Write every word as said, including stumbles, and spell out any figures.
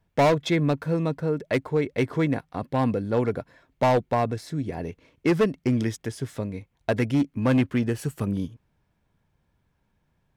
ꯄꯥꯎ ꯆꯦ ꯃꯈꯜ ꯃꯈꯜ ꯑꯩꯈꯣꯏ ꯑꯩꯈꯣꯏꯅ ꯑꯄꯥꯝꯕ ꯂꯧꯔꯒ ꯄꯥꯎ ꯄꯥꯕꯁꯨ ꯌꯥꯔꯦ ꯏꯚꯟ ꯏꯪꯂꯤꯁꯇꯁꯨ ꯐꯪꯉꯦ ꯑꯗꯒꯤ ꯃꯅꯤꯄꯨꯔꯤꯗꯁꯨ ꯐꯪꯉꯤ꯫